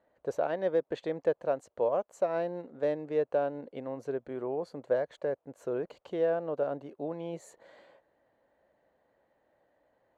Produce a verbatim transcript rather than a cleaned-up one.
Das eine wird bestimmt der Transport sein, wenn wir dann in unsere Büros und Werkstätten zurückkehren oder an die Unis.